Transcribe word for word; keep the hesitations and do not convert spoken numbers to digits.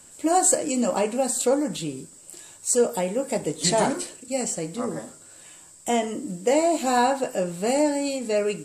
Plus, you know, I do astrology. So I look at the chart. You do? Yes, I do. Okay. And they have a very, very